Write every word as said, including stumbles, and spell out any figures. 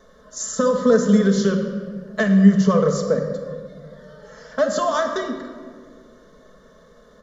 selfless leadership, and mutual respect. And so I think